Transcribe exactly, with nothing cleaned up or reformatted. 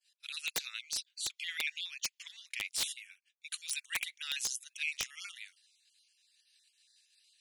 At other times, superior knowledge promulgates fear because it recognizes the danger earlier.